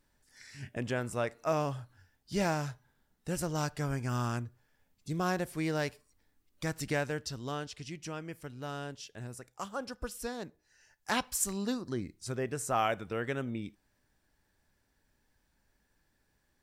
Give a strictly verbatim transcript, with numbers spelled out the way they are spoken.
And Jen's like, oh, yeah, there's a lot going on. Do you mind if we like get together to lunch? Could you join me for lunch? And I was like, a hundred percent. Absolutely. So they decide that they're going to meet